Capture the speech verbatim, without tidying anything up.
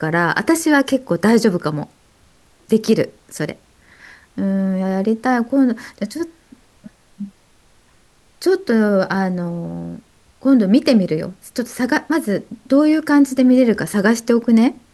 から私は結構大丈夫かも。できる、それ。うん、やりたい。今度、じゃあちょっと、ちょっと、あの、今度見てみるよ。ちょっと探、まずどういう感じで見れるか探しておくね。